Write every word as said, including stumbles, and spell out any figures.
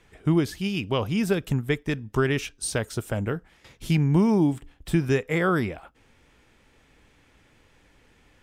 Who is he? Well, he's a convicted British sex offender. He moved to the area.